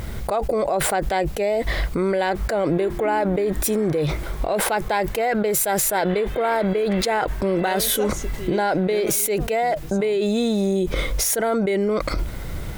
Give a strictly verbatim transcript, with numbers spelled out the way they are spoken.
Kokun ofatake mlakan be kula be tinde ofatake be sasa be kula be ja kumbasu na be seke be yiyi sran benu